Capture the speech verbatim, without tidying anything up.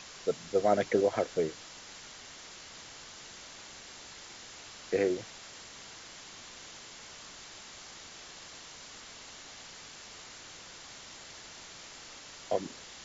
بمعنى الكلمة حرفيا. ايه هي؟ أم